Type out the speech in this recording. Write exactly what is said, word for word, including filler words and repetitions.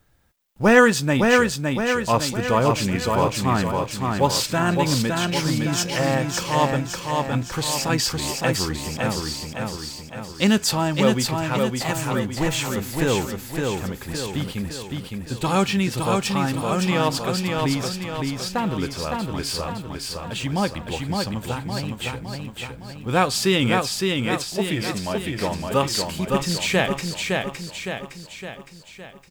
Where is nature? Where is nature? Where is asked the Diogenes of our time, while standing amidst trees, air, carbon, carbon, and precisely everything, everything, everything, everything. In a time where we could have every wish fulfilled, chemically speaking, speaking, the Diogenes of our time only ask us to please, please stand a little out of the sun, as you might be blocking some of that nature. Without seeing it, seeing it, obviously might be gone. Thus, keep it in check.